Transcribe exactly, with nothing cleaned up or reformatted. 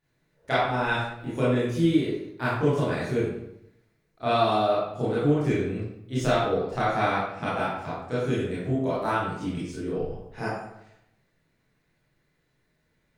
กลับมาอีกคนหนึ่งที่อ่ะร่วมสมัยขึ้นเอ่อผมจะพูดถึงอิซาโอะทาคาฮาดะครับก็คือหนึ่งในผู้ก่อตั้ง จี บี Studio ฮะ